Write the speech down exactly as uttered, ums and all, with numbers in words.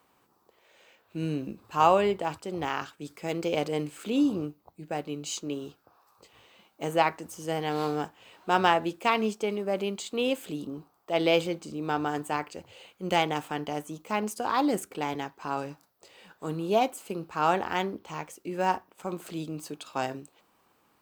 Hm, Paul dachte nach, wie könnte er denn fliegen über den Schnee? Er sagte zu seiner Mama, Mama, wie kann ich denn über den Schnee fliegen? Da lächelte die Mama und sagte, in deiner Fantasie kannst du alles, kleiner Paul. Und jetzt fing Paul an, tagsüber vom Fliegen zu träumen.